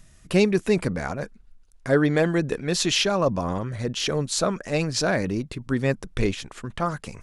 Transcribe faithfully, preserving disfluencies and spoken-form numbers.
came to think about it, I remembered that Missus Schallibaum had shown some anxiety to prevent the patient from talking.